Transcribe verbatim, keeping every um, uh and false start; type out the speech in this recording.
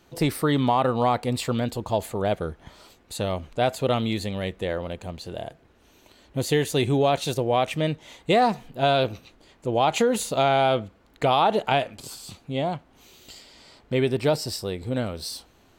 royalty-free modern rock instrumental called Forever. So that's what I'm using right there when it comes to that. No, seriously, who watches The Watchmen? Yeah, uh, The Watchers, uh, God, I, yeah, maybe the Justice League, who knows?